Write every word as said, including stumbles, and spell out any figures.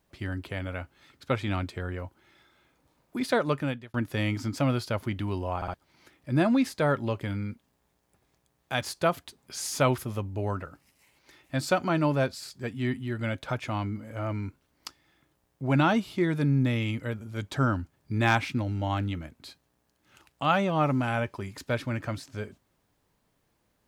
here in Canada, especially in Ontario. We start looking at different things, and some of the stuff we do a lot. And then we start looking at stuff south of the border. And something I know that's that you, you're going to touch on. Um, when I hear the name or the term national monument, I automatically, especially when it comes to the